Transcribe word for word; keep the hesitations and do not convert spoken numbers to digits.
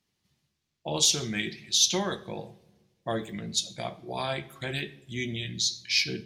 also made historical arguments about why credit unions should